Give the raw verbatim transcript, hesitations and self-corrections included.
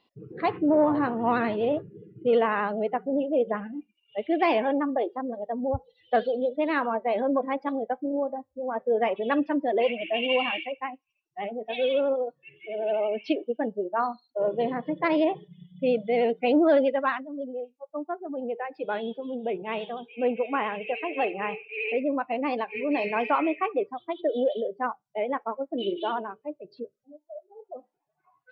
khách mua hàng ngoài ấy thì là người ta cứ nghĩ về giá, đấy, cứ rẻ hơn năm bảy trăm là người ta mua. Giả dụ những cái nào mà rẻ hơn một hai trăm người ta không mua đâu, nhưng mà từ rẻ từ năm trăm trở lên người ta mua hàng sách tay. Đấy, người ta cứ uh, chịu cái phần rủi ro. uh, về hàng sách tay ấy thì cái người người ta bán cho mình, công suất cho mình, người ta chỉ bảo cho mình bảy ngày thôi, mình cũng bảo cho khách bảy ngày. Thế nhưng mà cái này là cái này nói rõ với khách để cho khách tự nguyện lựa chọn, đấy là có cái phần rủi ro là khách phải chịu.